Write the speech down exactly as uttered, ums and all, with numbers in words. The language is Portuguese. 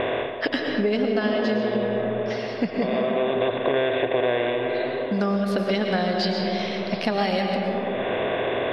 Verdade. Falando das crushes por aí. Nossa, verdade. Aquela época.